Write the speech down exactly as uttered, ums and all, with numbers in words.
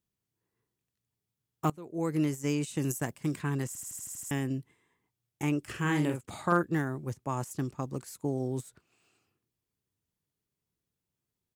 other organizations that can kind of send and kind of partner with Boston Public Schools